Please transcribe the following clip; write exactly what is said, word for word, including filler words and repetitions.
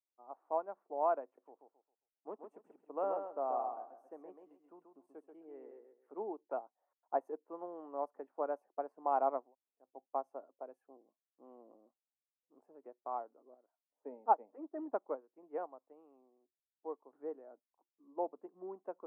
a fauna e a flora, tipo, muito tipo de planta, semente de tudo, não sei o que, fruta. Aí você tá num negócio que é de floresta que parece uma arara, daqui a pouco passa, parece um, um não sei se é pardo agora. Sim, ah, sim. Tem, tem muita coisa, tem lhama, tem porco, ovelha, lobo, tem muita coisa.